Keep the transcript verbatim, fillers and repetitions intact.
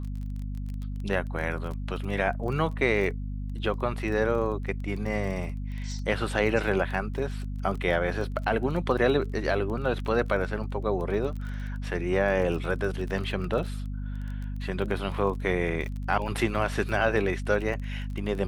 De acuerdo. Pues mira, uno que yo considero que tiene esos aires relajantes, aunque a veces alguno podría, le- eh, alguno les puede parecer un poco aburrido, sería el Red Dead Redemption dos. Siento que es un juego que, aun si no haces nada de la historia, tiene